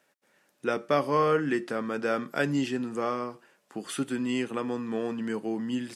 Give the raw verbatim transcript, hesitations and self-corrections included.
La parole est à Madame Annie Genevard, pour soutenir l'amendement numéro mille